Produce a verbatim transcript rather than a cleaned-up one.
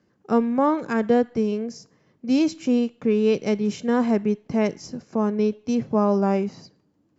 among other things these tree create additional habitats for native wildlife